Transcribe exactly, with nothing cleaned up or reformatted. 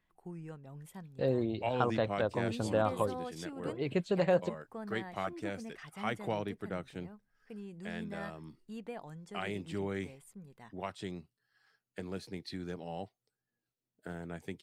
고위험명사입니다. halvekta komision대학교 great podcast, high quality production, and um, I enjoy watching and listening to them all. And I think